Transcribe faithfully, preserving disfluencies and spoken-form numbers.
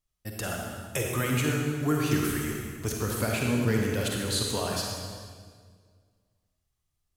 Get done. At Grainger, we're here for you with professional-grade industrial supplies.